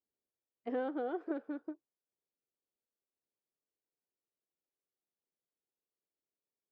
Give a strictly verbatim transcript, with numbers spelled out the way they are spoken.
Aham.